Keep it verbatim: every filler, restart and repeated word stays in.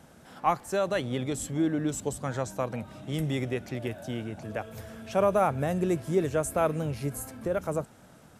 Акцияда елге сүбелі үлес қосқан жастардың еңбегі де тілге тиек етілді. Шарада мәңгілік ел жастарының жетістіктері Қазақ